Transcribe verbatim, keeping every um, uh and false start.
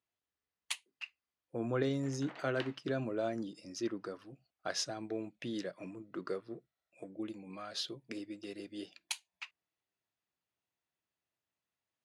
Omulenzi alabikira mu langi enzirugavu asamba omupiira omuddugavu oguli mu maaso g'ebigere bye.